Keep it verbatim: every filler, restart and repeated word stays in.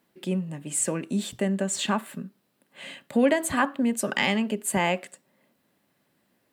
beginnt, na, wie soll ich denn das schaffen? Pole Dance hat mir zum einen gezeigt,